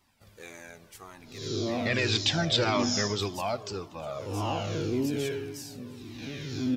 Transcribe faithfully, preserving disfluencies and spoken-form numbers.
and trying to get it. And as it turns out, there was a lot of uh, musicians